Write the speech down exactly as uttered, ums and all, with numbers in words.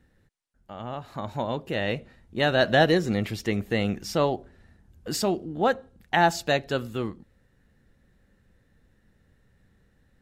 Oh, okay. Yeah, that that is an interesting thing. So, so what aspect of the